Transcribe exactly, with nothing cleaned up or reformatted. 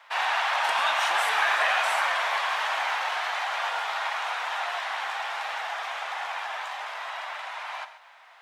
Punch right in the head.